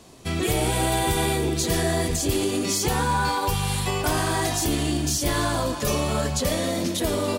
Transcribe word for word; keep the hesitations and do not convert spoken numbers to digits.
沿着今宵，把今宵多珍重。